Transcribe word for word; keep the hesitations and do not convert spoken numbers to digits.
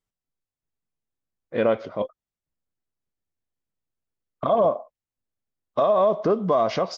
ايه رايك في الحوار؟ اه اه اه تطبع شخص